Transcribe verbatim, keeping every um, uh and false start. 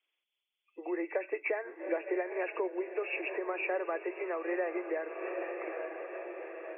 Gure ikastetxean, gaztelaniazko Windows sistema zahar batekin aurrera egin behar.